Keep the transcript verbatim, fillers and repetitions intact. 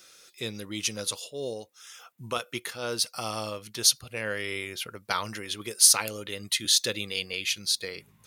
in the region as a whole, but because of disciplinary sort of boundaries, we get siloed into studying a nation state.